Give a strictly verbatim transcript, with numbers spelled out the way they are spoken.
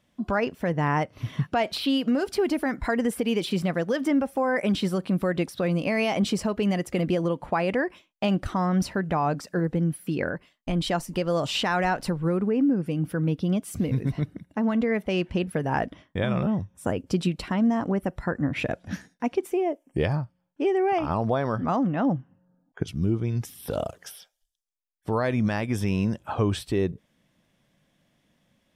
bright for that. But she moved to a different part of the city that she's never lived in before, and she's looking forward to exploring the area, and she's hoping that it's going to be a little quieter and calms her dog's urban fear. And she also gave a little shout out to Roadway Moving for making it smooth. I wonder if they paid for that. Yeah, I don't know. It's like, did you time that with a partnership? I could see it. Yeah. Either way. I don't blame her. Oh, no. Because moving sucks. Variety Magazine hosted